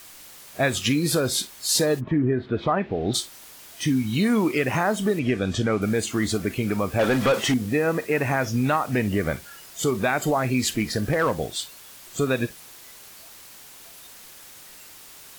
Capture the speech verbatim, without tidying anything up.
As Jesus said to his disciples, to you it has been given to know the mysteries of the kingdom of heaven, but to them it has not been given. So that's why he speaks in parables, so that it